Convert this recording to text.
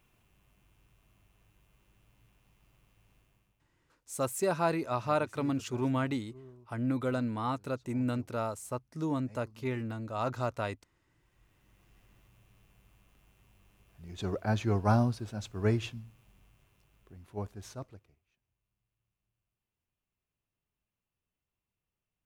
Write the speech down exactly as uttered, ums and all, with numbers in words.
ಸಸ್ಯಾಹಾರಿ ಆಹಾರಕ್ರಮನ್ ಶುರುಮಾಡಿ ಹಣ್ಣುಗಳನ್ ಮಾತ್ರ ತಿಂದ್ ನಂತ್ರ ಸತ್ಲು ಅಂತ ಕೇಳ್ ನಂಗ್ ಆಘಾತ ಆಯ್ತು. As you arouse this aspiration, bring forth this supplication.